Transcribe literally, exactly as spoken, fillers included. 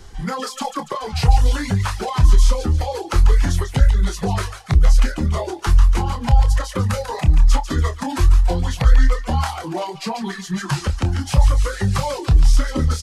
Now let's talk about John Lee. Why is it so bold? But he's forgetting his wife. That's getting low. Prime Mars, Castamora, talking the truth. Always ready to die while John Lee's mute. You talk a big low, sailing the